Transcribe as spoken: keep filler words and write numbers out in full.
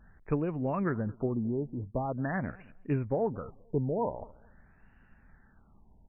To live longer than forty years is bad manners, is vulgar, immoral.